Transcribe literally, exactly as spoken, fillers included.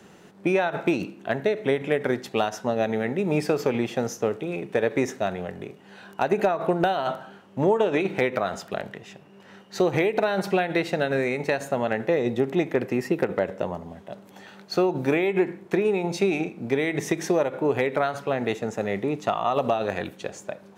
PRP అంటే platelet rich plasma కానివ్వండి, మీసో solutions తోటి థెరపీస్ కానివ్వండి. అది కాకుండా మూడోది hair transplantation. So hair transplantation అనేది ఏం చేస్తామనంటే జుట్లు ఇక్కడ తీసి ఇక్కడ పెడతామన్నమాట. సో గ్రేడ్ త్రీ నుంచి గ్రేడ్ సిక్స్ వరకు హెయిర్ ట్రాన్స్ప్లాంటేషన్స్ అనేటివి చాలా బాగా హెల్ప్ చేస్తాయి.